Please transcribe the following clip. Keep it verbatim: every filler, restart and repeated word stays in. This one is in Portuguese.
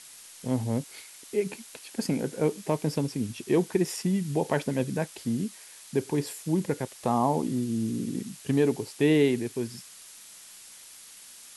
Aham. E que que tipo assim, eu eu estava pensando o seguinte, eu cresci boa parte da minha vida aqui, depois fui pra capital e primeiro gostei, depois